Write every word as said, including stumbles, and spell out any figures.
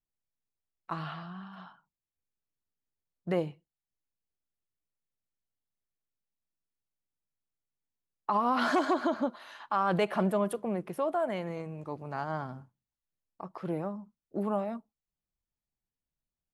아. 네. 아. 아, 내 감정을 조금 이렇게 쏟아내는 거구나. 아, 그래요? 울어요?